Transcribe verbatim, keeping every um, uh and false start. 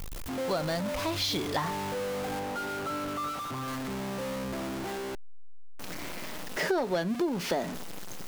我们开始了。课文部分